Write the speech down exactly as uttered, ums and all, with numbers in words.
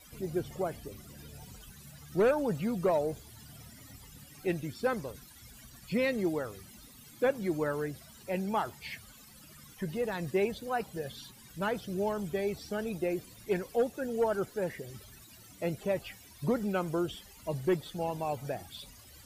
this question. Where would you go in December, January, February, and March to get on days like this, nice warm days, sunny days, in open water fishing and catch good numbers of big smallmouth bass?